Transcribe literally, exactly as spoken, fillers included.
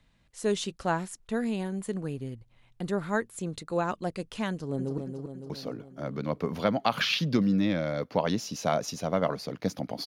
So she clasped her hands and waited, and her heart seemed to go out like a candle in the wind. Au sol. Euh, Benoît peut vraiment archi dominer euh, Poirier si ça, si ça va vers le sol. Qu'est-ce que t'en penses?